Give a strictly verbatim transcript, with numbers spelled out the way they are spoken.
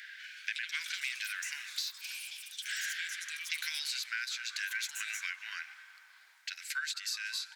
and they welcome me into their homes. He calls his master's debtors one by one. To the first he says,